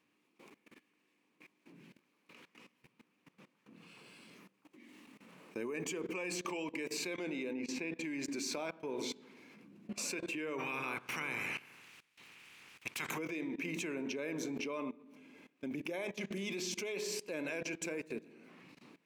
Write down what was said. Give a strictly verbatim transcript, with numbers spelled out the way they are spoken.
They went to a place called Gethsemane, and he said to his disciples, "Sit here while I pray." He took with him Peter and James and John and began to be distressed and agitated.